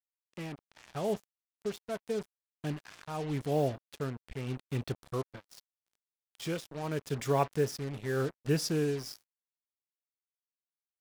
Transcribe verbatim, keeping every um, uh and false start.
and health perspective and how we've all turned pain into purpose. Just wanted to drop this in here. This is